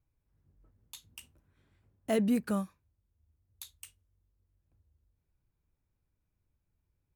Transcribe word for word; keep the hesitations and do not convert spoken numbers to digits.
Ẹbí kan.